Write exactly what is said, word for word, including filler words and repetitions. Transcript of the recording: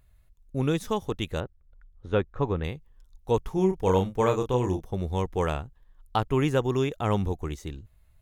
ঊনৈশ শতিকাত যক্ষগণে কঠোৰ পৰম্পৰাগত ৰূপসমূহৰ পৰা আঁতৰি যাবলৈ আৰম্ভ কৰিছিল।